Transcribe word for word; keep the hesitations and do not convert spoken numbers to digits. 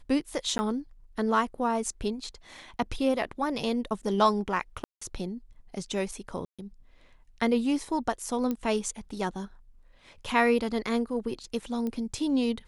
Boots that shone, and likewise pinched, appeared at one end of the long black clothespin, as Josie called him, and a youthful but solemn face at the other, carried at an angle which, if long continued,